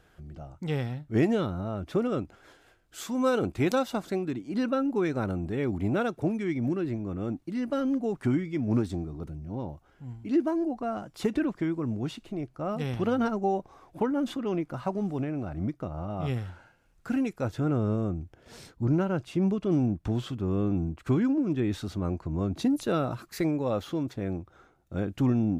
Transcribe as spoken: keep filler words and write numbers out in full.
합니다. 예. 왜냐? 저는 수많은 대다수 학생들이 일반고에 가는데 우리나라 공교육이 무너진 거는 일반고 교육이 무너진 거거든요. 음. 일반고가 제대로 교육을 못 시키니까 예. 불안하고 혼란스러우니까 학원 보내는 거 아닙니까? 예. 그러니까 저는 우리나라 진보든 보수든 교육 문제에 있어서만큼은 진짜 학생과 수험생 둘